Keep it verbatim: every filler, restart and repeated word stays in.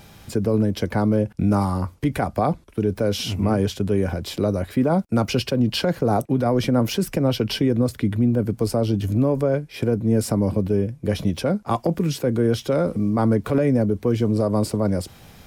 Dolnej czekamy na pick-upa, który też mhm. ma jeszcze dojechać lada chwila. Na przestrzeni trzech lat udało się nam wszystkie nasze trzy jednostki gminne wyposażyć w nowe, średnie samochody gaśnicze, a oprócz tego jeszcze mamy kolejny jakby poziom zaawansowania